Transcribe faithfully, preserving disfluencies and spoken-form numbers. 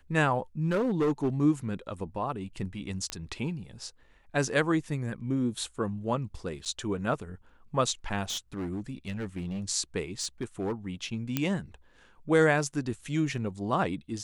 Now, no local movement of a body can be instantaneous, as everything that moves from one place to another must pass through the intervening space before reaching the end, whereas the diffusion of light is